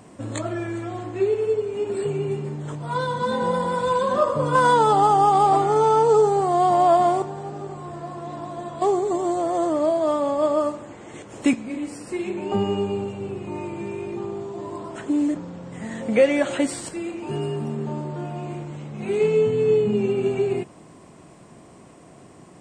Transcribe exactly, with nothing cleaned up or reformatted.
قال يحس